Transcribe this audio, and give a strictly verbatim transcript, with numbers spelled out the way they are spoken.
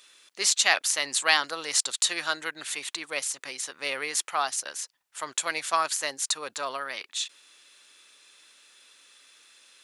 This chap sends round a list of two hundred fifty recipes at various prices, from twenty-five cents to a dollar each.